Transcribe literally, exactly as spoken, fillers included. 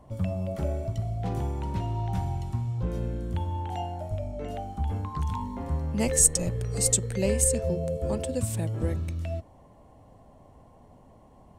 Next step is to place the hoop onto the fabric.